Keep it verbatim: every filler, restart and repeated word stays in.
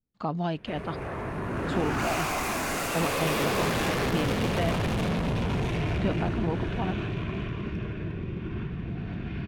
on vaikeata sulkea omat henkilökohtaiset mielipiteet työpaikan ulkopuolella.